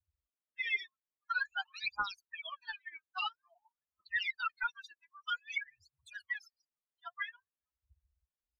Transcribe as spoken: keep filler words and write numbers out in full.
Las peores libertad, ¿no? En la cama sentimos más libres muchas veces. ¿Ya bueno?